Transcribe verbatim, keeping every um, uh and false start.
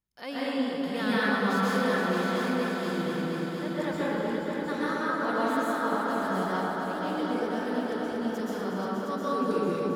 ꯑꯩ ꯒ꯭ꯌꯥꯟ ꯃꯥꯡꯁꯤꯜꯂꯛꯂꯦ ꯅꯠꯇ꯭ꯔꯕꯗꯤ ꯅꯍꯥꯛꯅ ꯋꯥꯔꯤ ꯁꯥꯕ ꯃꯇꯝꯗ ꯑꯩꯒꯤ ꯒꯥꯔꯤꯒ ꯊꯦꯡꯅꯖꯕ ꯃꯐꯝ ꯑꯣꯏꯗꯣꯏꯔꯣ?